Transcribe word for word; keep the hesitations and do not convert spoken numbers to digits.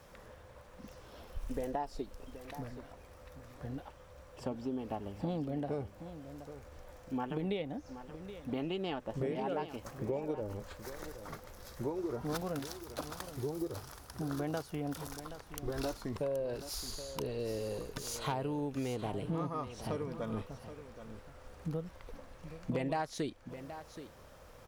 Benda सी Benda सब्जी में डालेगा बेंडा मालूम भिंडी है ना भिंडी नहीं होता गोंगूरा गोंगूरा गोंगूरा गोंगूरा बेंडा सुई बेंडा सुई सारू में डाले सारू में डाले बेंडा सुई बेंडा सुई